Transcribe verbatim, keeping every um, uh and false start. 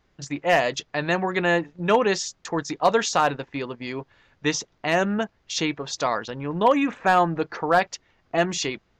is the edge, and then we're going to notice towards the other side of the field of view this M shape of stars. And you'll know you found the correct M shape